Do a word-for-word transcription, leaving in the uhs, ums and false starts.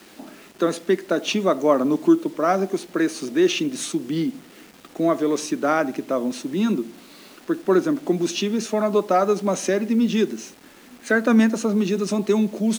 Então, a expectativa agora, no curto prazo, é que os preços deixem de subir com a velocidade que estavam subindo, porque, por exemplo, combustíveis foram adotadas uma série de medidas. Certamente, essas medidas vão ter um custo